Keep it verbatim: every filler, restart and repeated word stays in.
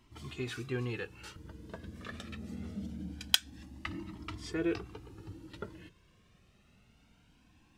in case we do need it. Set it.